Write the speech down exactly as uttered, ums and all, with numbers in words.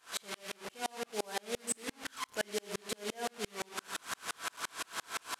kusherehekea kuwaenzi waliojitolea